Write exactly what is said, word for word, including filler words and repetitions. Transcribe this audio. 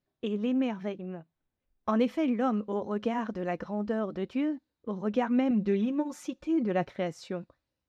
et l'émerveillement. En effet, l'homme, au regard de la grandeur de Dieu, au regard même de l'immensité de la création,